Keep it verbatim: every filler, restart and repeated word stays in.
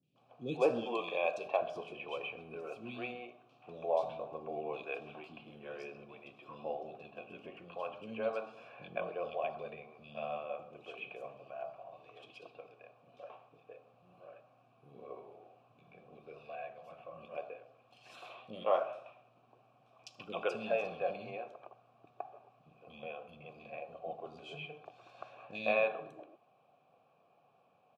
Let's look at the tactical situation. There are three blocks on the board. There are three key areas that we need to hold in terms of victory points for the Germans, and we don't like letting uh, the British get on the map on the edge just over there. Right, there. Right. Whoa. Getting a little bit of lag on my phone. Right there. Yeah. All right. I've got a tan down here. In an awkward position. And